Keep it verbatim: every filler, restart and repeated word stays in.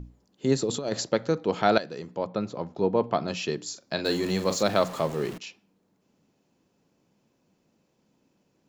He is also expected to highlight the importance of global partnerships and the universal health coverage.